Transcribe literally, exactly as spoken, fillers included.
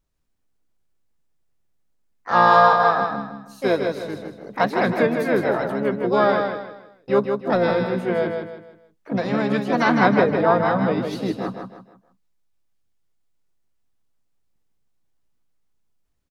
啊，是的，是的，还是很真挚的，就是不过有有可能就是可能因为就天南海北比较难维系吧。